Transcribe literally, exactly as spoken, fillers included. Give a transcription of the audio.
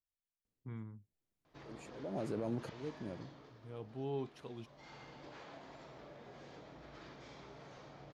Hmm. Böyle bir şey olamaz ya, ben bunu kabul etmiyorum. Ya bu çalış